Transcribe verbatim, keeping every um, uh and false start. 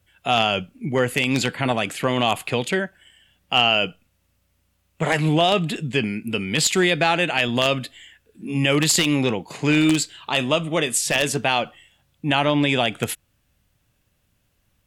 uh, where things are kind of like thrown off kilter. Uh, but I loved the the mystery about it. I loved noticing little clues. I loved what it says about not only like the